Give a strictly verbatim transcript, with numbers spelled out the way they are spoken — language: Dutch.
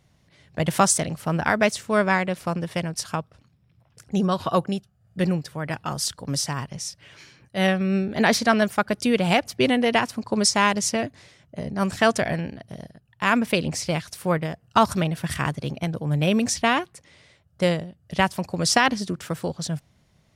Bij de vaststelling van de arbeidsvoorwaarden van de vennootschap, die mogen ook niet benoemd worden als commissaris. Um, en als je dan een vacature hebt binnen de Raad van Commissarissen, uh, dan geldt er een uh, aanbevelingsrecht voor de Algemene Vergadering en de Ondernemingsraad. De Raad van Commissarissen doet vervolgens een